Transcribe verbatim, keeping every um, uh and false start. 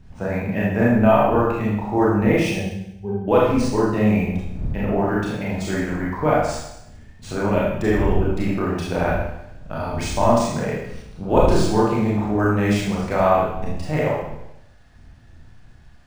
thing and then not work in coordination with what he's ordained in order to answer your request. So they want to dig a little bit deeper into that uh, response you made. What does working in coordination with God entail?